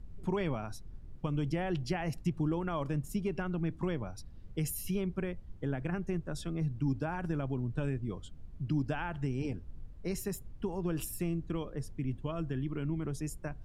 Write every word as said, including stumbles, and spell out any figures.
pruebas, cuando ya él ya estipuló una orden, sigue dándome pruebas. Es siempre, la gran tentación es dudar de la voluntad de Dios, dudar de Él. Ese es todo el centro espiritual del libro de Números, esta